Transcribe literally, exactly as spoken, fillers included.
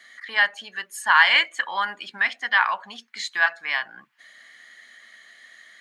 kreative Zeit und ich möchte da auch nicht gestört werden.